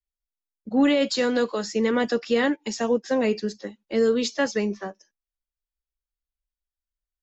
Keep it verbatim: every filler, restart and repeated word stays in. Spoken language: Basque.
Gure etxe ondoko zinematokian ezagutzen gaituzte, edo bistaz behintzat.